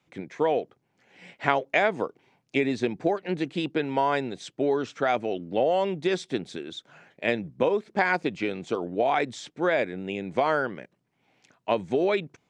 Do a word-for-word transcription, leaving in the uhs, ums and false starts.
controlled. However, it is important to keep in mind that spores travel long distances and both pathogens are widespread in the environment. Avoid